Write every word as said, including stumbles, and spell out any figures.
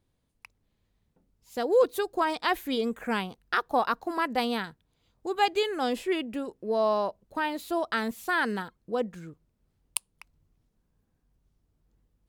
Sɛ woretu kwan afiri Nkran akɔ Akomadan a, wobɛdi nnɔnhweredu wɔ kwan so ansa na waduru.